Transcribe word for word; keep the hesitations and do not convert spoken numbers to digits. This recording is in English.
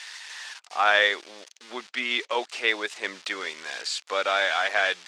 I w- would be okay with him doing this, but I, I had